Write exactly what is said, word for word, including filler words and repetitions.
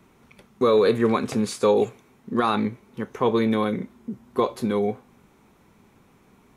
well, if you're wanting to install RAM, you're probably knowing, got to know